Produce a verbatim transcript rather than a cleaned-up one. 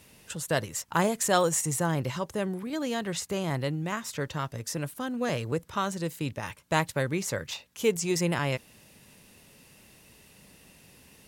studies. I X L is designed to help them really understand and master topics in a fun way with positive feedback. Backed by research, kids using I X L